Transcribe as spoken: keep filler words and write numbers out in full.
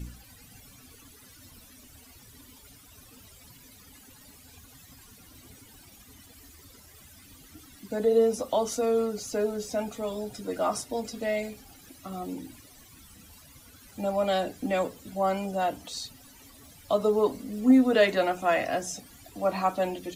But it is also so central to the gospel today. Um, and I want to note one that, although we would identify as what happened between